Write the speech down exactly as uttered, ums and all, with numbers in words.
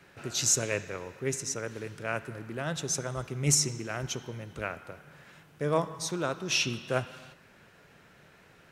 ci sarebbero, queste sarebbero le entrate nel bilancio e saranno anche messe in bilancio come entrata, però sul lato uscita